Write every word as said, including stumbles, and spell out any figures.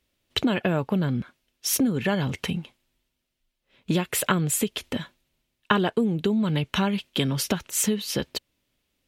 Öppnar ögonen, snurrar allting. Jacks ansikte, alla ungdomarna i parken och stadshuset,